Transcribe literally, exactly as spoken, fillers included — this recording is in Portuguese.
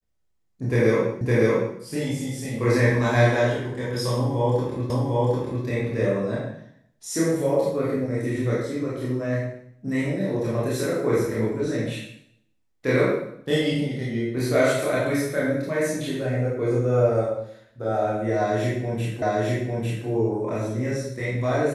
Entendeu? Entendeu? Sim, sim, sim. Por exemplo, na realidade é porque a pessoa não volta pro, não volta pro tempo dela, né? Se eu volto para aquele momento e digo aquilo, aquilo não é nenhum nem outro, é uma terceira coisa, que é o meu presente. Entendeu? Entendi, entendi, entendi. Por isso que eu acho que fa- é por isso que faz muito mais sentido ainda a coisa da, da viagem com tipo, com tipo as linhas, tem várias